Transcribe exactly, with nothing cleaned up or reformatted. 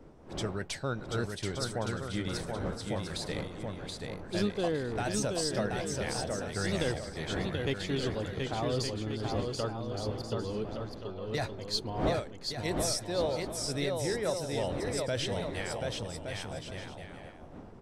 to return Earth to, return to its former beauty, former, its former state. Former state. Isn't there? That stuff started. That stuff started during the Isn't there pictures of like the palace and then there's like dark clouds below it? Yeah, like smog. Yeah, yeah. It's still. It's the imperial. Especially now. Especially now.